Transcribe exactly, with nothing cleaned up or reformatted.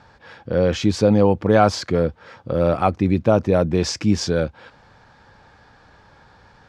și să ne oprească activitatea deschisă